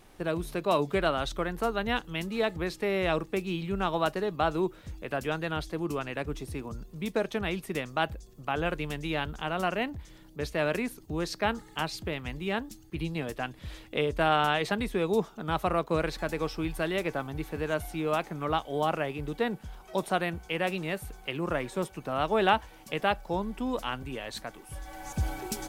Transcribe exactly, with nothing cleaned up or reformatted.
Erauzteko aukera da askorentzat, baina mendiak beste aurpegi ilunago bat ere badu eta joan den asteburuan erakutsi zigun. Bi pertsona hil ziren, bat Balerdi mendian Aralarren, bestea berriz Huescan Aspe mendian Pirineoetan. Eta esan dizuegu Nafarroako erreskateko suhiltzaileak eta mendi federazioak nola oharra egin duten, hotzaren eraginez elurra izoztuta dagoela eta kontu handia eskatuz.